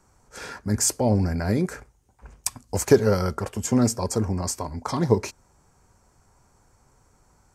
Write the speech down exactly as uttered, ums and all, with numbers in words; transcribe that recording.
Մենք սպա ունենայինք, ովքեր կրթություն են ստացել Հունաստանում, քանի հոգի